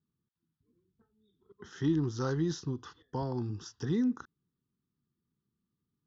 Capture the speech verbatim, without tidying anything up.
фильм зависнуть в палм спрингс